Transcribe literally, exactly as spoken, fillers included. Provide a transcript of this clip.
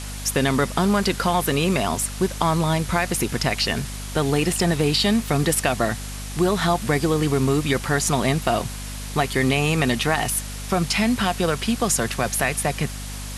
It's the number of unwanted calls and emails with online privacy protection. The latest innovation from Discover. We'll help regularly remove your personal info, like your name and address, from ten popular people search websites that could